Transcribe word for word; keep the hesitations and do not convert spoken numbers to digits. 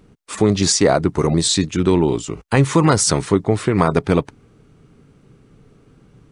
foi indiciado por homicídio doloso. A informação foi confirmada pela